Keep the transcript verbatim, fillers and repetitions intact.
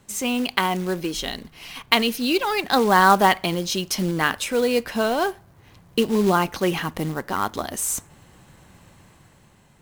and revision. And if you don't allow that energy to naturally occur, it will likely happen regardless.